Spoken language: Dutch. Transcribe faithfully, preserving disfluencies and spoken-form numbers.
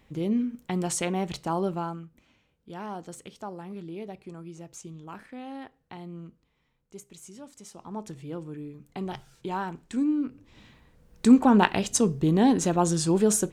En dat zij mij vertelde van... Ja, dat is echt al lang geleden dat ik je nog eens heb zien lachen. En het is precies of het is zo allemaal te veel voor u. En dat, ja, toen, toen kwam dat echt zo binnen. Zij was de zoveelste